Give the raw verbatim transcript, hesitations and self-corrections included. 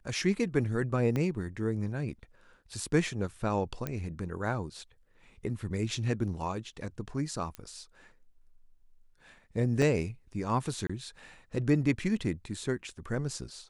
A shriek had been heard by a neighbor during the night. Suspicion of foul play had been aroused. Information had been lodged at the police office, and they, the officers, had been deputed to search the premises.